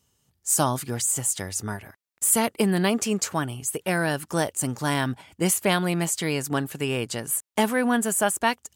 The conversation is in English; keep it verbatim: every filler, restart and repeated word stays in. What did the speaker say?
Solve your sister's murder. Set in the nineteen twenties, the era of glitz and glam, this family mystery is one for the ages. Everyone's a suspect